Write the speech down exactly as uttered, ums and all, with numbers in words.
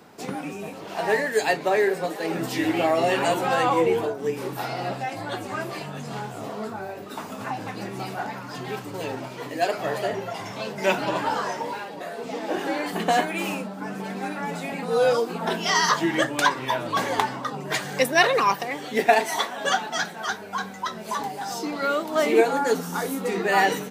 Judy. I thought you were, I thought you were just about to say who's Judy Garland. That's what you need to leave. Judy Clune. Is that a person? No. Judy. Judy Bloom. Yeah. Judy Bloom, yeah. Isn't that an author? Yes. She wrote like. She wrote like this stupid ass